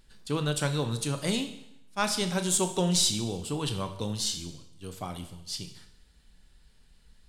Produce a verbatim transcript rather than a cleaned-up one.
结果呢传给我们就哎，发现他就说恭喜我，我说为什么要恭喜我？你就发了一封信。